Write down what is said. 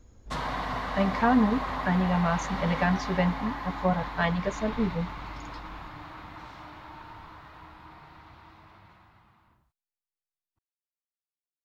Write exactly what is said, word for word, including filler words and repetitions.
Ein Kanu einigermaßen elegant zu wenden, erfordert einiges an Übung.